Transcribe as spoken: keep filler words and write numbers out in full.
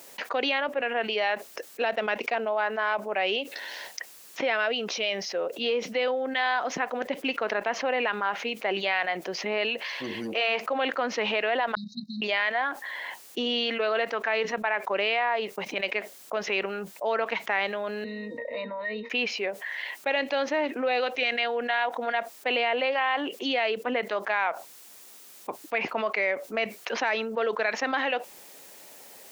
es coreano, pero en realidad la temática no va nada por ahí. Se llama Vincenzo y es de una, o sea, ¿cómo te explico? Trata sobre la mafia italiana, entonces él uh-huh. es como el consejero de la mafia italiana y luego le toca irse para Corea y pues tiene que conseguir un oro que está en un, en un edificio, pero entonces luego tiene una como una pelea legal y ahí pues le toca pues como que met, o sea, involucrarse más de lo